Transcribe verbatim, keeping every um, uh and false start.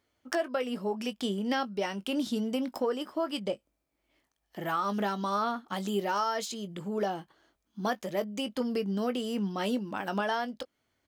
Broker ಬಳಿ ಹೋಗ್ಲಿಕ್ಕಿ ನಾ ಬ್ಯಾಂಕಿನ್ ಹಿಂದಿನ್ ಖೋಲಿಗ್ ಹೋಗಿದ್ದೆ, ರಾಮ್ರಾಮಾ ಅಲ್ಲಿ ರಾಶಿ ಧೂಳ ಮತ್ ರದ್ದಿ ತುಂಬಿದ್ ನೋಡಿ ಮೈ ಮಳಮಳ ಅಂತು.